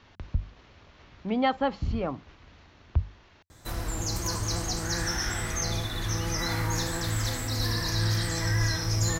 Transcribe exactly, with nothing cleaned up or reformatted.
Меня совсем.